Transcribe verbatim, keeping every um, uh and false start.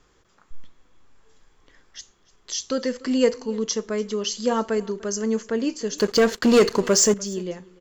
что ты в клетку лучше пойдешь, я пойду позвоню в полицию чтоб тебя в клетку посадили